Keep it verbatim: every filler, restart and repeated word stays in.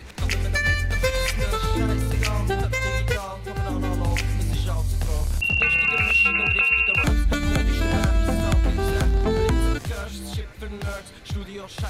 Studio Scheiße.